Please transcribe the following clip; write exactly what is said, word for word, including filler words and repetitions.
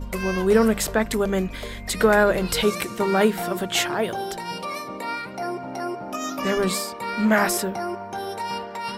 women. We don't expect women to go out and take the life of a child. There was massive